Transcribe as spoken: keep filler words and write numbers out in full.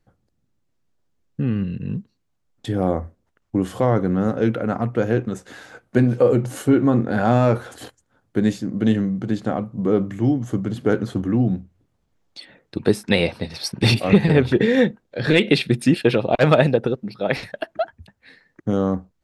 Hm. Tja, gute Frage, ne? Irgendeine Art Behältnis. Bin, äh, füllt man, ja, bin ich, bin ich, bin ich eine Art äh, Blumen, für, bin ich Behältnis für Blumen? Du bist, nee, nee, das bist nicht. Okay, Richtig spezifisch auf einmal in der dritten Frage. ja.